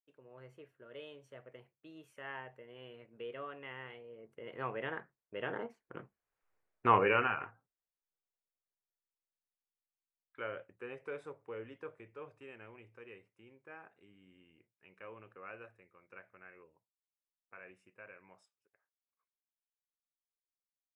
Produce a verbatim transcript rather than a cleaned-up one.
Y como vos decís, Florencia, después tenés Pisa, tenés Verona, eh, tenés... no, Verona, ¿Verona es o no? No, Verona, claro, tenés todos esos pueblitos que todos tienen alguna historia distinta y en cada uno que vayas te encontrás con algo para visitar hermoso.